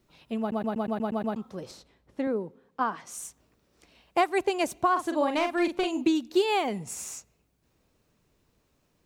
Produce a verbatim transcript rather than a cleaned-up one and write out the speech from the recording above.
and what accomplish through us. Everything is possible and everything begins